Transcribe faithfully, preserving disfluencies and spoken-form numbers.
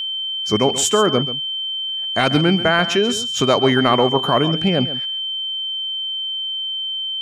So don't stir them. Add them in batches, so that way you're not overcrowding the pan.